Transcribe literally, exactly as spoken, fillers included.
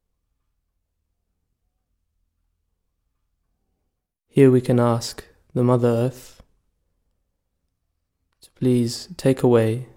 Here we can ask the Mother Earth to please take away